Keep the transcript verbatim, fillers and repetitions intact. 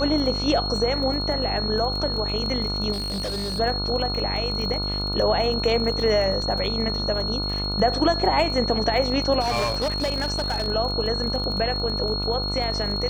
كل اللي فيه اقزام وانت العملاق الوحيد اللي فيهم. انت بالنسبه لك طولك العادي ده لو ايا كان متر سبعين متر تمانين ده طولك العادي انت متعايش بيه طول عمرك، تروح تلاقي نفسك عملاق ولازم تاخد بالك وانت وتوطي عشان